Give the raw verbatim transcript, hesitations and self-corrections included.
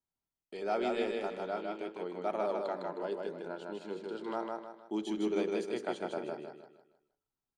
Hedabideetan eragiteko indarra daukan norbaiten transmisio tresna huts bihur daitezke kazetariak.